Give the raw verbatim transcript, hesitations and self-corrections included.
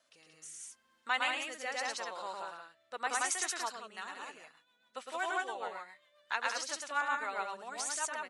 My name is Nadezhda Volkova, but my sisters called me Nadia. Before the war, I was just a farm girl with more stubborn